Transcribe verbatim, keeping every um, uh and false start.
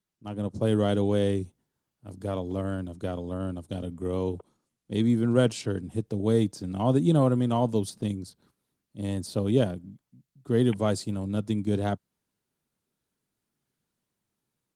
I'm not going to play right away. I've got to learn. I've got to learn. I've got to grow. Maybe even redshirt and hit the weights and all that. You know what I mean? All those things. And so, yeah, great advice. You know, nothing good happens.